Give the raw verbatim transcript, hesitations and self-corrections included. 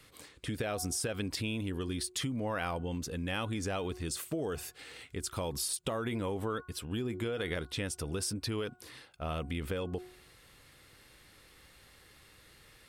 two thousand seventeen, he released two more albums, and now he's out with his fourth. It's called Starting Over. It's really good. I got a chance to listen to it. Uh, it'll be available